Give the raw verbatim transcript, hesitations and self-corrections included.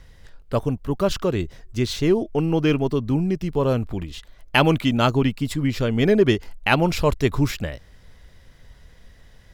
তখন প্রকাশ করে যে সেও অন্যদের মতো দুর্নীতিপরায়ণ পুলিশ, এমনকি নাগরিক কিছু বিষয় মেনে নেবে এমন শর্তে ঘুষ নেয়।